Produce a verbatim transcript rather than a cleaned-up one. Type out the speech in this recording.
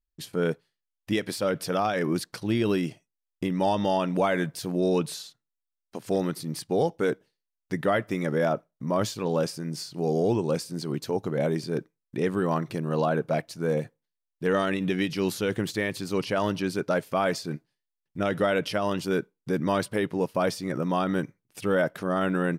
for the episode today, it was clearly, in my mind, weighted towards performance in sport. But the great thing about most of the lessons, well, all the lessons that we talk about, is that everyone can relate it back to their their own individual circumstances or challenges that they face. And no greater challenge that that most people are facing at the moment throughout Corona and